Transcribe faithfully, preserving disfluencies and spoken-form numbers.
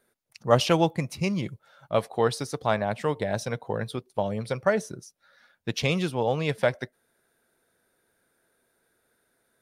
Russia will continue, of course, to supply natural gas in accordance with volumes and prices. The changes will only affect the